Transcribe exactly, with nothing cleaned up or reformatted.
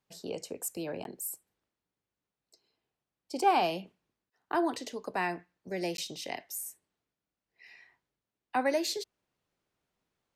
here to experience. Today, I want to talk about relationships. A relationship